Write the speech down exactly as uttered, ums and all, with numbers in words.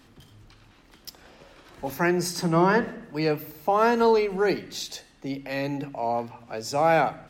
Well, friends, tonight we have finally reached the end of Isaiah.